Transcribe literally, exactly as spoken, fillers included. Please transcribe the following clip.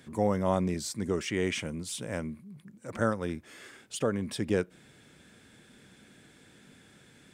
going on these negotiations and apparently starting to get